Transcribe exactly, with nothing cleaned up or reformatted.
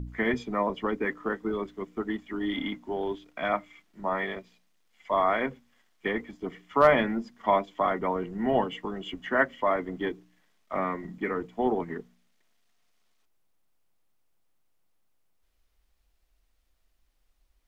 Okay, so now let's write that correctly. Let's go thirty-three equals F minus five. Okay, because the friends cost five dollars more, so we're going to subtract five and get um, get our total here.